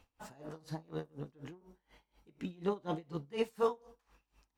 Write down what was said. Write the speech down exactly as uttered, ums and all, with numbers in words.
Enfin, dans un... Et puis l'autre avait d'autres défauts.